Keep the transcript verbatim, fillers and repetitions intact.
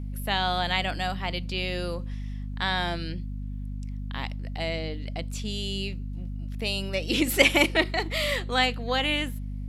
Excel and I don't know how to do um, a, a T thing that you said. Like, what is